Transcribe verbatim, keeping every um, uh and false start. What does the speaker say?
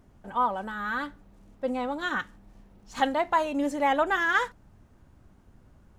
มันออกแล้วนะเป็นไงบ้างอะฉันได้ไปนิวซีแลนด์แล้วนะ